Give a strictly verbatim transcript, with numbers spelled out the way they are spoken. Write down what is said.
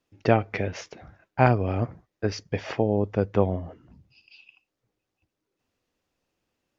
Darkest hour is before the dawn.